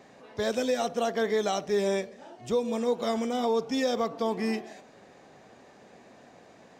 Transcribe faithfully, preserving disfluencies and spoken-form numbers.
पैदल यात्रा करके लाते हैं। जो मनोकामना होती है भक्तों की